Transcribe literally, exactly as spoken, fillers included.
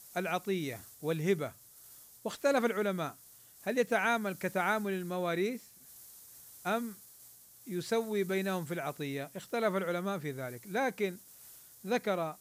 العطية والهبة. واختلف العلماء هل يتعامل كتعامل المواريث أم يسوي بينهم في العطية؟ اختلف العلماء في ذلك، لكن ذكر